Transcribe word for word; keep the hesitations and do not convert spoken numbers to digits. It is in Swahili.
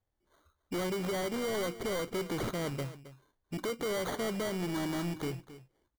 Walijaliwa wakiwa watoto saba. Mtoto wa saba ni mwanamke.